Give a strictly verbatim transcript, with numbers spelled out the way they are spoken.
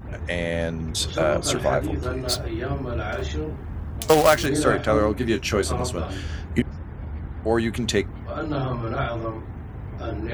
and uh, survival, please. Oh, actually, sorry, Tyler, I'll give you a choice on this one. You, or you can take